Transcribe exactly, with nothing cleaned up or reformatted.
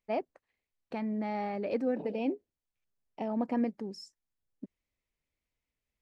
ثلاث كان آه، لإدوارد لين، آه، وما كملتوش.